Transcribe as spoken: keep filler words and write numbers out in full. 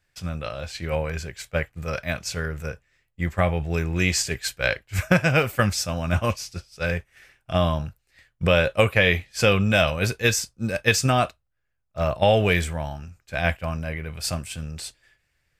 listening to us, you always expect the answer that you probably least expect from someone else to say. Um, but okay, so no, it's it's it's not uh, always wrong to act on negative assumptions.